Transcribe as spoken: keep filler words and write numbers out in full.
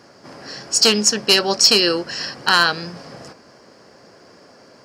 students would be able to um,